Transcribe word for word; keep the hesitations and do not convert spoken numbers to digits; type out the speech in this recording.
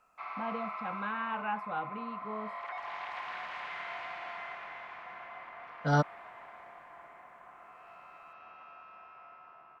varias chamarras o abrigos. Ah,